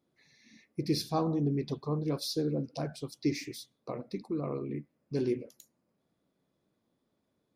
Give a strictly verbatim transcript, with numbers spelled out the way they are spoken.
It is found in the mitochondria of several types of tissues, particularly the liver.